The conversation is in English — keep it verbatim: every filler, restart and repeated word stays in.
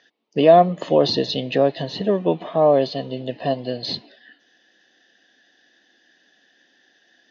The armed forces enjoy considerable powers and independence.